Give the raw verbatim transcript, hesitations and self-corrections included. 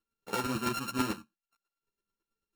Organization's name.